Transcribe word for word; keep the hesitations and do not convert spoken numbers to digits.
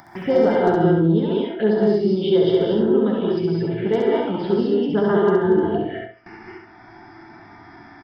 Aquesta agonia es distingeix per un cromatisme que frega els límits de l'art natúric.